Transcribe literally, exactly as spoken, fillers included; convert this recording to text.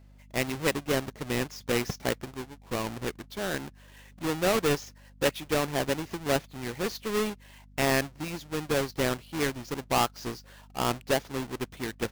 and you hit again the command space, type in Google Chrome, and hit return, you'll notice that you don't have anything left in your history, and these windows down here, these little boxes, um, definitely would appear different.